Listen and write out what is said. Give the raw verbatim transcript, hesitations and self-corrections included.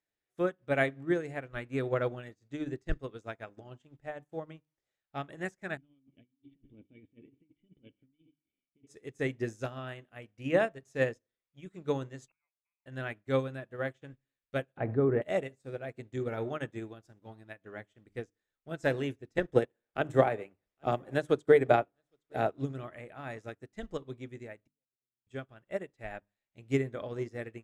foot, but I really had an idea what I wanted to do. The template was like a launching pad for me. Um, and that's kind of, like I said, it's a template for me. It's, it's a design idea that says you can go in this, and then I go in that direction, but I go to edit so that I can do what I want to do once I'm going in that direction, because once I leave the template, I'm driving. Um, and that's what's great about uh, Luminar A I is like the template will give you the idea. Jump on edit tab and get into all these editing